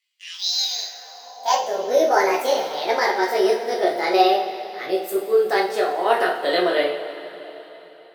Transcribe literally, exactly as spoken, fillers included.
त्या दोगूय बॉलाचेर हेड मारपाचो यत्न करताले आनी चुकून तांचे ओंठ आपटले मरे.